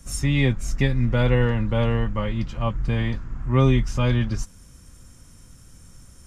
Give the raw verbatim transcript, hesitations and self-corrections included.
see it's getting better and better by each update. Really excited to see